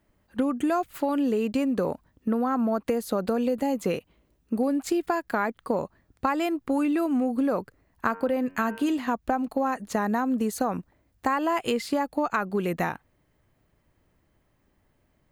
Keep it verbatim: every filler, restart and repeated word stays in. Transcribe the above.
Rudolph phone Leyden ᱫᱚ ᱱᱚᱣᱟ ᱢᱚᱛ ᱮ ᱥᱚᱫᱚᱨ ᱞᱮᱫᱟᱭ ᱡᱮ ᱜᱚᱧᱡᱤᱯᱷᱟ ᱠᱟᱨᱰ ᱠᱚ ᱯᱟᱞᱮᱱ ᱯᱩᱭᱞᱩ ᱢᱩᱜᱷᱚᱞᱠᱚ ᱟᱠᱚᱨᱮᱱ ᱟᱹᱜᱤᱞ ᱦᱟᱯᱲᱟᱢ ᱠᱚᱣᱟᱜ ᱡᱟᱱᱟᱢ ᱫᱤᱥᱚᱢ ᱛᱟᱞᱟ ᱮᱥᱤᱭᱟ ᱠᱚ ᱟᱹᱜᱩ ᱞᱮᱫᱟ ᱾